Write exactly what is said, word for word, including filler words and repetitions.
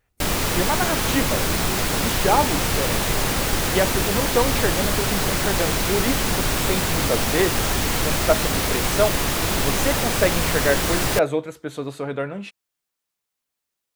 E uma narrativa dos diálogos diferentes. E as pessoas não estão enxergando aquilo que estão enxergando. Por isso que você sente muitas vezes, quando está sob pressão, você consegue enxergar coisas que as outras pessoas ao seu redor não enxergam.